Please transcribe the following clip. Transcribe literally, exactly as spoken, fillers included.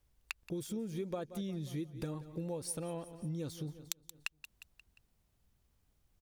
Osu nzue bati nzue dan kuma osran niasu.